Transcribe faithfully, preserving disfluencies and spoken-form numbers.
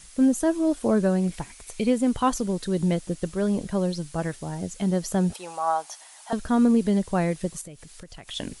From the several foregoing facts, it is impossible to admit that the brilliant colors of butterflies, and of some few moths, have commonly been acquired for the sake of protection.